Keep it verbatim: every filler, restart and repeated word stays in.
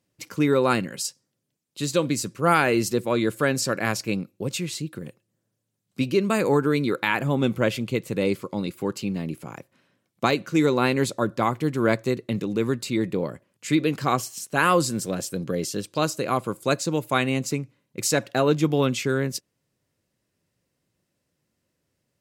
clear aligners. Just don't be surprised if all your friends start asking, what's your secret? Begin by ordering your at-home impression kit today for only fourteen ninety-five. Byte clear aligners are doctor-directed and delivered to your door. Treatment costs thousands less than braces, plus they offer flexible financing, accept eligible insurance.